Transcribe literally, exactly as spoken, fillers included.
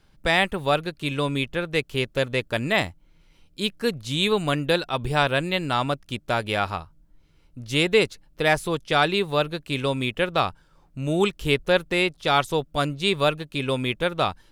पैंह्ट वर्ग किल्लोमीटर दे खेतर दे कन्नै इक जीवमंडल अभयारण्य नामत कीता गेआ हा, जेह्‌दे च त्रै सौ चालीं वर्ग किल्लोमीटर दा मूल खेतर ते चार सौ पंजी वर्ग किल्लोमीटर दा